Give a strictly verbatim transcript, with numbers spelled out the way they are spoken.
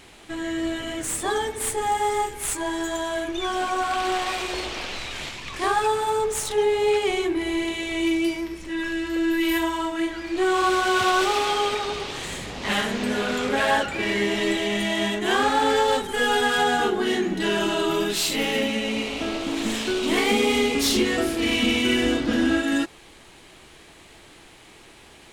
Sunset, sunlight, come streaming through your window, and the rapping of the window shade makes you feel blue.